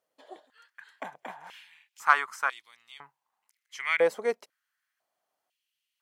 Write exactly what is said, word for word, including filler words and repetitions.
사육사이 번님, 주말에 소개팅